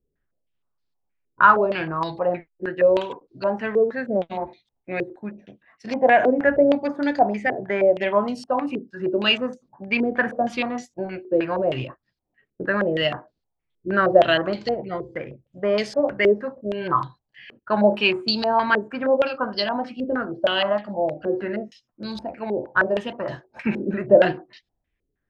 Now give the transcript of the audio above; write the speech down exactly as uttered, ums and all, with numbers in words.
Ah, bueno, no, por ejemplo, yo Guns N' Roses no, no escucho. Es literal, ahorita tengo puesto una camisa de, de Rolling Stones y si tú me dices, dime tres canciones, mm, te digo media. No tengo ni idea. No, o sea, realmente no sé. De eso, de eso, no. Como que sí me va mal. Es que yo me acuerdo que cuando yo era más chiquita me gustaba, era como canciones, no sé, como Andrés Cepeda, literal.